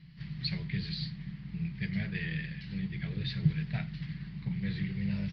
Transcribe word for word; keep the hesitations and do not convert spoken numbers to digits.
Penseu que és un tema de, un indicador de seguretat. Com més il·luminada